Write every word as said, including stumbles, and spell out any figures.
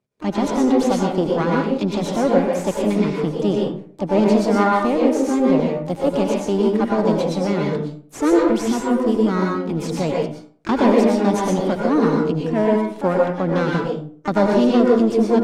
by just under seven feet wide and just over six and a half feet deep. The branches are all fairly slender, the thickest being a couple of inches around. Some are seven feet long and straight. Others are less than a foot long and curved, forked, or knobby. Although tangled into